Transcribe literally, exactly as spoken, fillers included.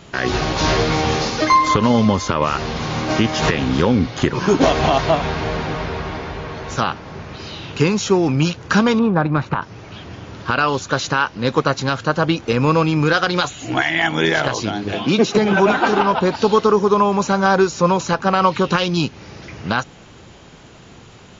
その重さは いってんよんキロ。さあ、検証みっかめになりました。腹をすかした猫たちが再び獲物に群がります。しかし いってんごリットルのペットボトルほどの重さがあるその魚の巨体にな